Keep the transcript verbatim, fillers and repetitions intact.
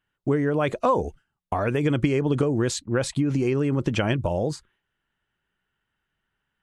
where you're like, oh, are they going to be able to go risk, rescue the alien with the giant balls?